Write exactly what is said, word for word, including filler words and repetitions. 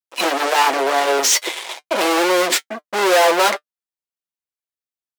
in a lot of ways. And if we are lucky